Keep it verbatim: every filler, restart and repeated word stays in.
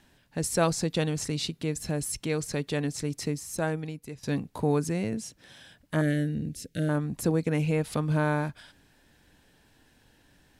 herself so generously. She gives her skill so generously to so many different causes. And um, so we're going to hear from her.